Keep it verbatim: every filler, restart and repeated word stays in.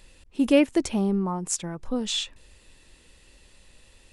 He gave the tame monster a push.